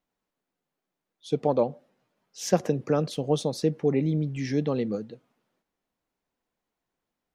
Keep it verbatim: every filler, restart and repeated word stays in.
Cependant, certaines plaintes sont recensées pour les limites du jeu dans les mods.